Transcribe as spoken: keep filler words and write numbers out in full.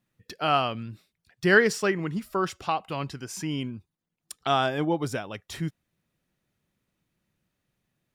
um, Darius Slayton, when he first popped onto the scene, uh, and what was that, like two